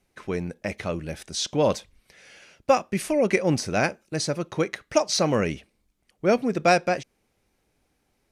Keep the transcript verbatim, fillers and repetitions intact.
when Echo left the squad. But before I get on to that, let's have a quick plot summary. We open with the Bad Batch